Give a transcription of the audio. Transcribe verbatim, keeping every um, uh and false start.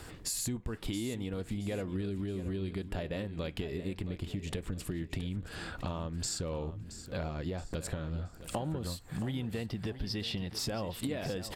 super key. And, you know, if you can get a really, really, really good tight end, like it, it can make a huge difference for your team. Um, so, uh, yeah, that's kind of almost reinvented the position itself. Yeah. Because